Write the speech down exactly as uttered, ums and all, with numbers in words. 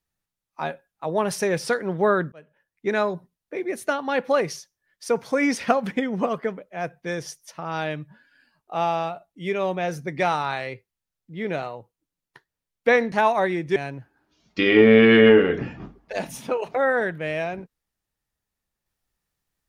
I, I want to say a certain word, but you know, maybe it's not my place. So please help me welcome at this time. Uh, you know him as the guy, you know, Ben, how are you doing? Dude. That's the word, man.